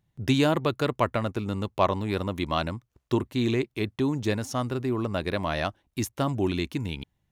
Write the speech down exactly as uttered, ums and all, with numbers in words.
Diyarbakir പട്ടണത്തിൽ നിന്ന് പറന്നുയർന്ന വിമാനം തുർക്കിയിലെ ഏറ്റവും ജനസാന്ദ്രതയുള്ള നഗരമായ ഇസ്താംബൂളിലേക്ക് നീങ്ങി.